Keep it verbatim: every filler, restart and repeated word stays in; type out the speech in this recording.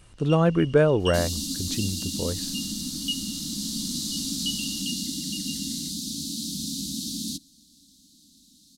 The library bell rang, continued the voice.